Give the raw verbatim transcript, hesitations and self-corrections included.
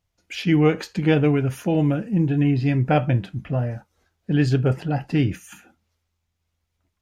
She works together with a former Indonesian badminton player, Elizabeth Latif.